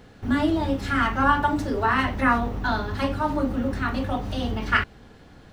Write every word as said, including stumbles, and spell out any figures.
ไม่เลยค่ะก็ต้องถือว่าเราเอ่อให้ข้อมูลคุณลูกค้าไม่ครบเองนะคะ